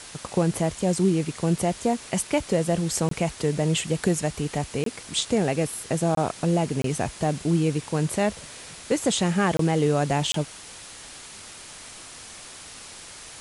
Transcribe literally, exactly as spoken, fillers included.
a koncertje, az újévi koncertje. Ezt kétezer-huszonkettőben is ugye közvetítették, és tényleg ez, ez a, a legnézettebb újévi koncert. Összesen három előadása